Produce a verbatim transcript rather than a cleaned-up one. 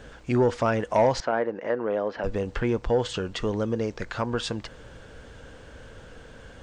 You will find all side and end rails have been pre-upholstered to eliminate the cumbersome